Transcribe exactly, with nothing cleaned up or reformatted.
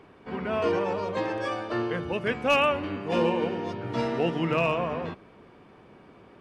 Es voz de tango modular.